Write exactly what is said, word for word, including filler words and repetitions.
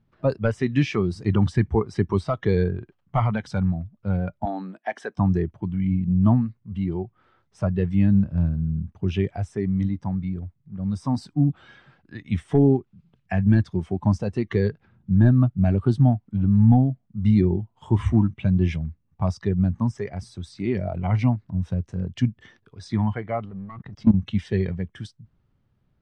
bah, bah, c'est deux choses. Et donc, c'est pour, c'est pour ça que, paradoxalement, euh, en acceptant des produits non bio, ça devient un projet assez militant bio, dans le sens où il faut admettre, il faut constater que même, malheureusement, le mot bio refoule plein de gens. Parce que maintenant, c'est associé à l'argent, en fait. Tout, si on regarde le marketing qu'il fait avec tout,